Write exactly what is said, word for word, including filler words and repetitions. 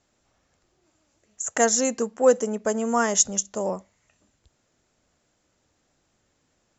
скажи тупой ты не понимаешь ничто